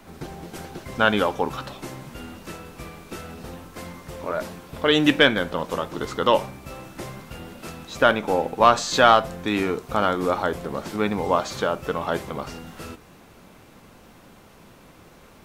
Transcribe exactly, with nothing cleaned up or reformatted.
何が起こるかと。これこれインディペンデントのトラックですけど、下にこうワッシャーっていう金具が入ってます。上にもワッシャーっていうのが入ってます。